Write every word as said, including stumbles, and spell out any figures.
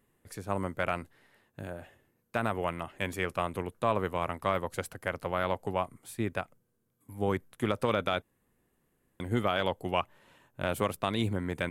Salmenperän tänä vuonna ensi-iltaan on tullut Talvivaaran kaivoksesta kertova elokuva. Siitä voit kyllä todeta, että hyvä elokuva. Suorastaan ihme, miten